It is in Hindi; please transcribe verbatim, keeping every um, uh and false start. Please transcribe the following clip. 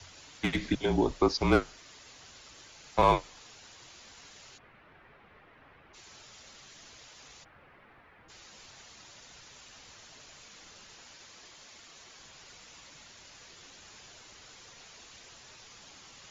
फिल्में बहुत पसंद है। हाँ